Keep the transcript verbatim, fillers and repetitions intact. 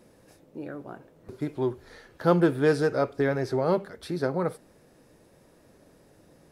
near one. People who come to visit up there and they say, well, oh, geez, I want to